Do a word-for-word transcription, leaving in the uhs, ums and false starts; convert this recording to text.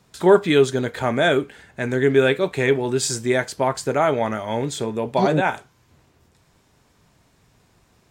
Scorpio is going to come out, and they're going to be like, okay, well, this is the Xbox that I want to own, so they'll buy mm-hmm. that.